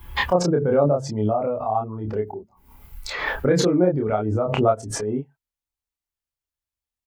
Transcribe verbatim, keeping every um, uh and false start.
față de perioada similară a anului trecut. Prețul mediu realizat la țiței